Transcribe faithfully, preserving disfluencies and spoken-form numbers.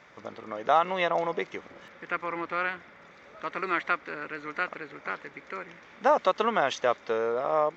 pentru noi, dar nu era un obiectiv. Etapa următoare? Toată lumea așteaptă rezultate, rezultate, victorii? Da, toată lumea așteaptă.